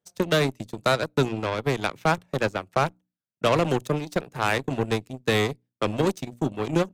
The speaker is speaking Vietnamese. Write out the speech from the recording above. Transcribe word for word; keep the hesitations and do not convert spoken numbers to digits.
Trước đây thì chúng ta đã từng nói về lạm phát hay là giảm phát. Đó là một trong những trạng thái của một nền kinh tế và mỗi chính phủ mỗi nước